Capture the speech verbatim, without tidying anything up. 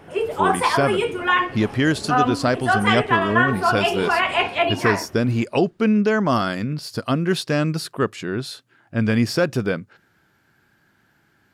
forty-seven. He appears to the disciples in the upper room and he says this. It says, then he opened their minds to understand the scriptures, and then he said to them,